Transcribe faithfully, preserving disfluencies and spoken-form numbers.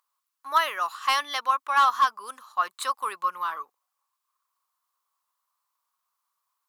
মই ৰসায়ন লেবৰ পৰা অহা গোন্ধ সহ্য কৰিব নোৱাৰো।